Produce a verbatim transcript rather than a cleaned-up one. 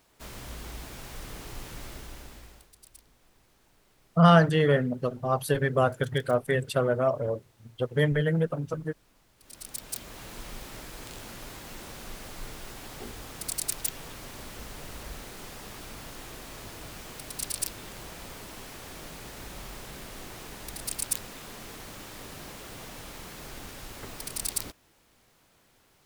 हाँ जी भाई, मतलब आपसे भी बात करके काफी अच्छा लगा। और जब भी मिलेंगे तो मतलब